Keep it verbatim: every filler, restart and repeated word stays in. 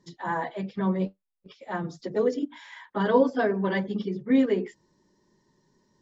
uh, economic um, stability. But also what I think is really